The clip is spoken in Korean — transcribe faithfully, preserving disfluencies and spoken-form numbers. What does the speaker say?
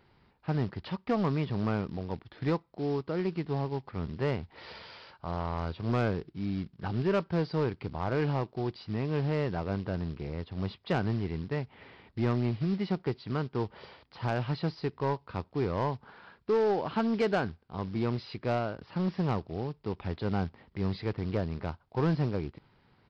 하는 그 첫 경험이 정말 뭔가 두렵고 떨리기도 하고 그런데 아 정말 이 남들 앞에서 이렇게 말을 하고 진행을 해 나간다는 게 정말 쉽지 않은 일인데 미영님 힘드셨겠지만 또 잘 하셨을 것 같고요. 또 한 계단 어, 미영씨가 상승하고 또 발전한 미영씨가 된 게 아닌가 그런 생각이 듭니다.